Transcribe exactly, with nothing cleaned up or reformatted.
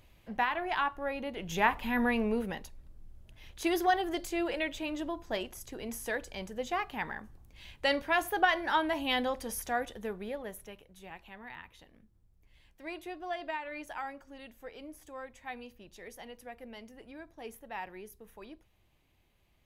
Battery-operated jackhammering movement. Choose one of the two interchangeable plates to insert into the jackhammer. Then press the button on the handle to start the realistic jackhammer action. Three triple A batteries are included for in-store Try Me features, and it's recommended that you replace the batteries before you